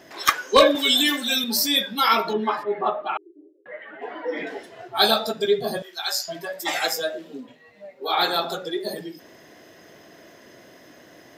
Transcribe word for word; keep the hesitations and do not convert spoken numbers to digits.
ونوليو للمصيد نعرضوا المحفوظات تاعنا. على قدر أهل العزم تأتي العزائم وعلى قدر أهل